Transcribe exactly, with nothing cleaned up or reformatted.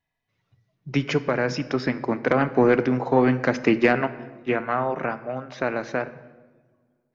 Dicho parásito se encontraba en poder de un joven castellano llamado Ramón Salazar.